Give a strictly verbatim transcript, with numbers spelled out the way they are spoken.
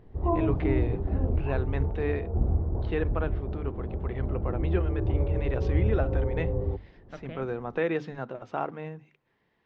en lo que realmente quieren para el futuro, porque por ejemplo para mí yo me metí en ingeniería civil y la terminé, sin Ok. perder materias, sin atrasarme,